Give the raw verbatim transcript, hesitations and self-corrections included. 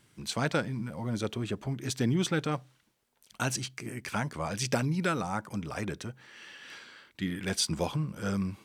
Ein zweiter organisatorischer Punkt ist der Newsletter. Als ich krank war, als ich da niederlag und leidete, die letzten Wochen, ähm,